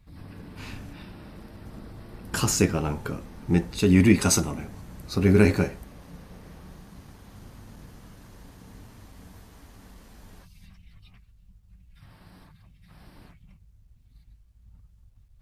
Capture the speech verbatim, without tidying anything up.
カセがなんかめっちゃ緩いカセなのよ。それぐらいかい。